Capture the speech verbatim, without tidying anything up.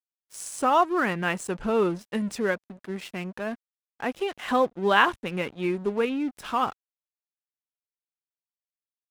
Sovereign, I suppose, interrupted Grushenka. I can't help laughing at you, the way you talk.